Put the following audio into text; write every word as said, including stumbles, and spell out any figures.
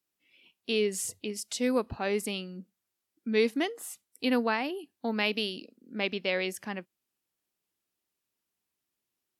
is is two opposing movements in a way, or maybe maybe there is kind of